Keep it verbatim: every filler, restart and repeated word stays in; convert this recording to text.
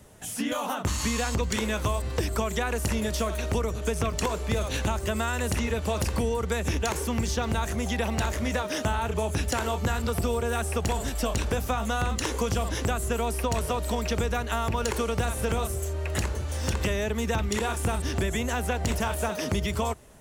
سیاهم بیرنگ و بینقاب کارگر سینه چاک برو بذار باد بیاد حق من زیر پات گربه رسوم میشم نخ میگیرم نخ میدم ارباب تناب ننداز دور دست و پام تا بفهمم کجام دست راست و آزاد کن که بدن اعمال تو رو دست راست غیر میدم میرقصم ببین ازت میترسم میگی کار